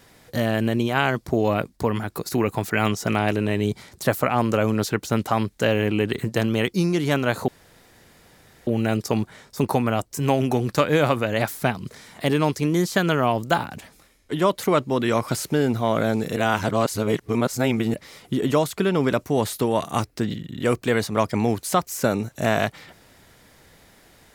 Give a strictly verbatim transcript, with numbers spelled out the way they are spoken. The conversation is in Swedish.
eh, när ni är på, på de här stora konferenserna eller när ni träffar andra ungdomsrepresentanter eller den mer yngre generationen som, som kommer att någon gång ta över F N. Är det någonting ni känner av där? Jag tror att både jag och Jasmin har en i det här. Jag skulle nog vilja påstå att jag upplever det som raka motsatsen.